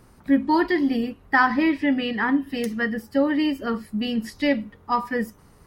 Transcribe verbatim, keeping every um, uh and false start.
Reportedly, Tahir remained unfazed by the stories of being stripped of his